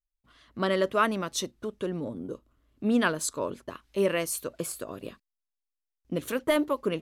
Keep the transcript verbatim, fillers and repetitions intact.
ma nella tua anima c'è tutto il mondo. Mina l'ascolta e il resto è storia. Nel frattempo, con il